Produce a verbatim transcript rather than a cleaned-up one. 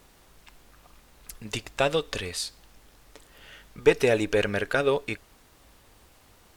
Dictado tres. Vete al hipermercado y